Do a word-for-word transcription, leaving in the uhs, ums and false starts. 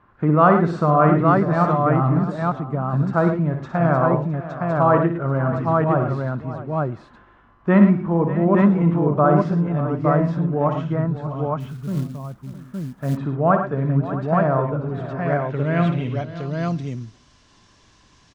He laid aside he laid his outer outer garments, and taking a towel, taking a towel tied it around his tied waist. It around his waist. Then he poured then, water then into a basin and, and began to wash, began to wash his feet, and to wipe them with a towel that was wrapped around him. Wrapped around him.